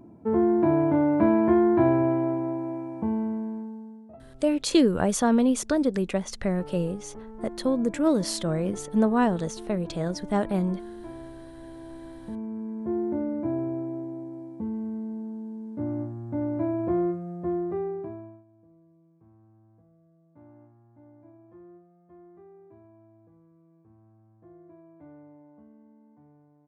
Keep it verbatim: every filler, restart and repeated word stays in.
There, too, I saw many splendidly dressed perroquets that told the drollest stories and the wildest fairy tales without end.